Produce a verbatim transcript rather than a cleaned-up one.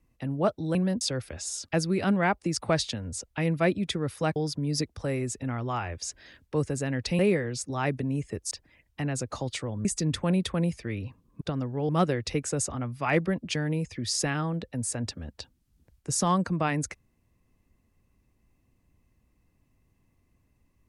And what alignment surface? As we unwrap these questions, I invite you to reflect the role music plays in our lives, both as entertainment layers lie beneath it and as a cultural. At least in twenty twenty-three, on the role Mother takes us on a vibrant journey through sound and sentiment. The song combines